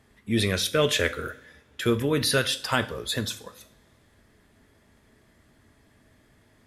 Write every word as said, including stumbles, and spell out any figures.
using a spell checker to avoid such typos henceforth.